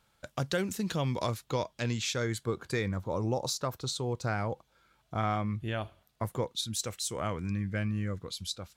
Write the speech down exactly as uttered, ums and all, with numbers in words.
I don't think I'm, I've got any shows booked in. I've got a lot of stuff to sort out. Um, yeah. I've got some stuff to sort out with the new venue. I've got some stuff